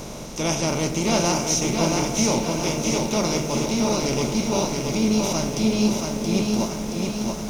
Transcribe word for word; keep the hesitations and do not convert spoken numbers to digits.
Tras la retirada se convirtió en director deportivo del equipo Vini Fantini Nippo.